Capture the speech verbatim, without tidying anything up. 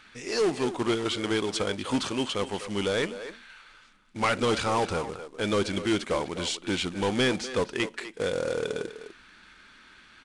heel veel coureurs in de wereld zijn die goed genoeg zijn voor Formule één. Maar het nooit gehaald hebben. En nooit in de buurt komen. Dus, dus het moment dat ik uh,